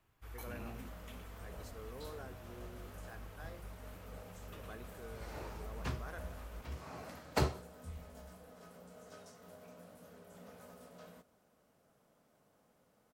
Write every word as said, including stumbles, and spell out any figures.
Tapi kalau emang lagi slow, lagi santai, ya balik ke lawan barat.